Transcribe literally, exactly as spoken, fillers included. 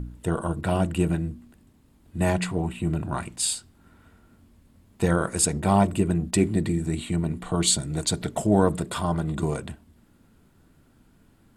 There are God-given natural human rights. There is a God-given dignity to the human person that's at the core of the common good.